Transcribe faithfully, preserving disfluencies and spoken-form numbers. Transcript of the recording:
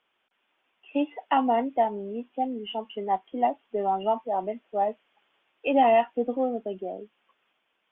Chris Amon termine huitième du championnat pilotes devant Jean-Pierre Beltoise et derrière Pedro Rodriguez.